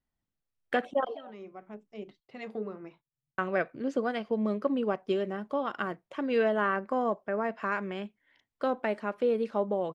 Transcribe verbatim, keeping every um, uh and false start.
ก็เที่ยว เที่ยวในวัดพระเอยเที่ยวในคูเมืองไหมางแบบรู้สึกว่าในคูเมืองก็มีวัดเยอะนะก็อาจถ้ามีเวลาก็ไปไหว้พระไหมก็ไปคาเฟที่เขาบอก